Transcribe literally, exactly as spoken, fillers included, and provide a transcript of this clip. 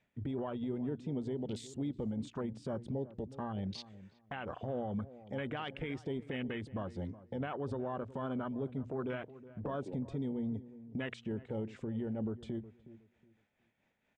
B Y U, and your team was able to sweep them in straight sets multiple times at home, and it got K-State fan base buzzing. And that was a lot of fun, and I'm looking forward to that buzz continuing next year, Coach, for year number two.